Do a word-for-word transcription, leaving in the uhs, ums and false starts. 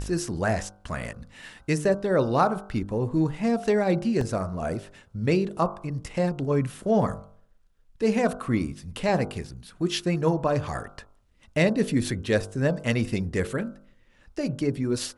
This last plan is that there are a lot of people who have their ideas on life made up in tabloid form. They have creeds and catechisms which they know by heart. And if you suggest to them anything different, they give you a